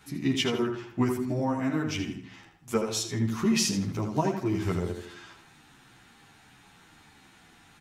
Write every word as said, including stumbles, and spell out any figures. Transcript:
each other with more energy, thus increasing the likelihood